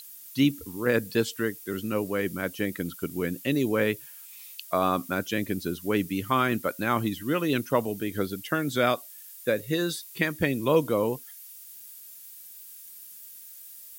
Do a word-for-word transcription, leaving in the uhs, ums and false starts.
deep red district. There's no way Matt Jenkins could win anyway. Uh, Matt Jenkins is way behind, but now he's really in trouble because it turns out that his campaign logo